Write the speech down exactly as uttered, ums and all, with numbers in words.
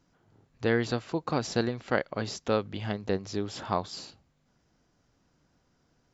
there is a food court selling Fried Oyster behind Denzil's house